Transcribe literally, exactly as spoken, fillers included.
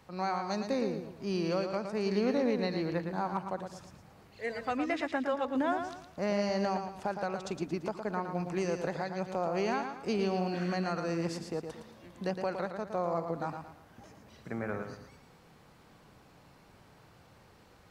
nuevamente y hoy conseguí libre, vine libre, nada más por eso. ¿En la familia ya están todos vacunados? Eh, no, faltan los chiquititos que no han cumplido tres años todavía y un menor de diecisiete. Después el resto todo vacunado. Primero dosis.